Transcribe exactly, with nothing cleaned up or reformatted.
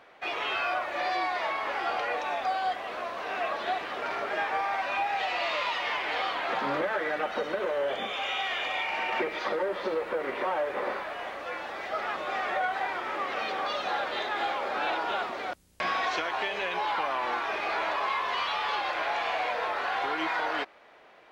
Marion up the middle, gets close to the thirty-five. Second and twelve. thirty-four.